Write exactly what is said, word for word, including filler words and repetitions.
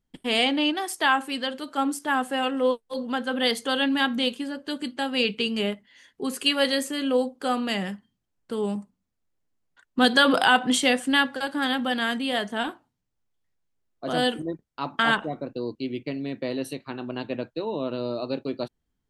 है नहीं ना स्टाफ, इधर तो कम स्टाफ है और लोग मतलब रेस्टोरेंट में आप देख ही सकते हो कितना वेटिंग है, उसकी वजह से लोग कम है। तो मतलब आप शेफ ने आपका खाना बना दिया था अच्छा, पर। तो मैं आप आप क्या करते हो कि वीकेंड में पहले से खाना बना के रखते हो और अ, अगर कोई